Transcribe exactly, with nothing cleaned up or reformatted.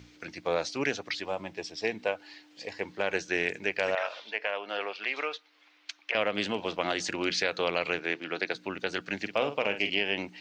Principado de Asturias, aproximadamente sesenta ejemplares de, de, cada, de cada uno de los libros, que ahora mismo pues, van a distribuirse a toda la red de bibliotecas públicas del Principado para que lleguen